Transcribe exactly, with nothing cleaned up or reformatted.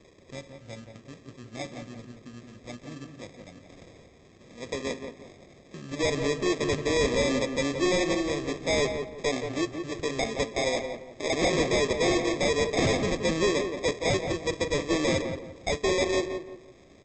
Then it is not continuous distribution function with precedence. What is it? We are waiting for the day when the consumer will decide from which this is amplifier. What is the response by the time the consumer, the price is the consumer, ultimately